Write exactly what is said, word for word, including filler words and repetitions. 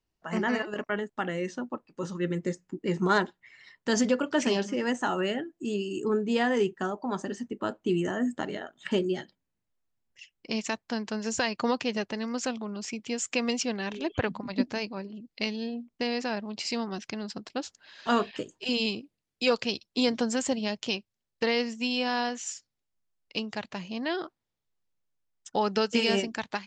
Ajena debe Ujú. haber planes para eso, porque pues obviamente es, es mar. Entonces yo creo que el señor sí Sí. debe saber y un día dedicado como a hacer ese tipo de actividades estaría genial. Exacto, entonces ahí como que ya tenemos algunos sitios que mencionarle, pero como yo te digo, él, él debe saber muchísimo más que nosotros. Ok, Y, y ok, y entonces sería que tres días en Cartagena o dos días en eh, Cartagena.